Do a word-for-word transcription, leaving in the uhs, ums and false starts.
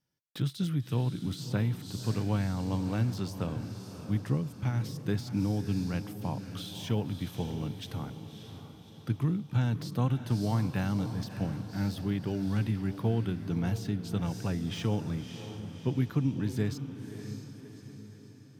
Just as we thought it was safe to put away our long lenses though, we drove past this northern red fox shortly before lunchtime. The group had started to wind down at this point as we'd already recorded the message that I'll play you shortly, but we couldn't resist